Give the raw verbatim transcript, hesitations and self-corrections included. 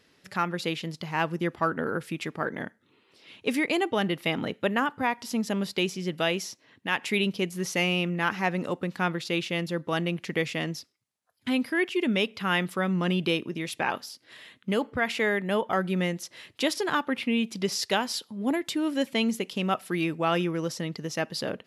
conversations to have with your partner or future partner. If you're in a blended family, but not practicing some of Stacy's advice, not treating kids the same, not having open conversations or blending traditions, I encourage you to make time for a money date with your spouse. No pressure, no arguments, just an opportunity to discuss one or two of the things that came up for you while you were listening to this episode.